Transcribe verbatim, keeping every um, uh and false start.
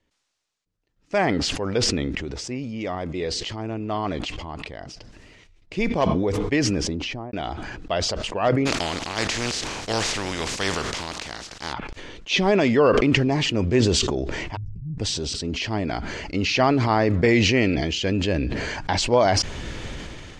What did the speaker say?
Thanks for listening to the C E I B S China Knowledge Podcast. Keep up with business in China by subscribing on iTunes or through your favorite podcast app. China Europe International Business School has campuses in China, in Shanghai, Beijing, and Shenzhen, as well as